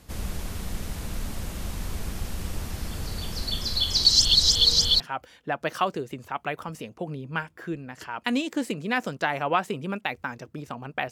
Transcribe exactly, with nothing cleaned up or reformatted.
แล้วไปเข้าถึงสินทรัพย์ไร้ความเสี่ยงพวกนี้มากขึ้นนะครับอันนี้คือสิ่งที่น่าสนใจครับว่าสิ่งที่มันแตกต่างจากปีสองพันแปด